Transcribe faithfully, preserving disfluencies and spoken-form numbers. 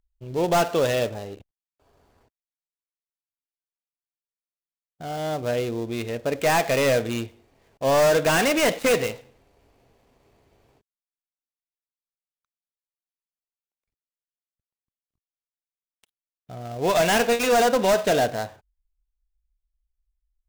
वो बात तो है भाई। हाँ भाई वो भी है, पर क्या करे अभी। और गाने भी अच्छे थे। हाँ, वो अनारकली वाला तो बहुत चला था।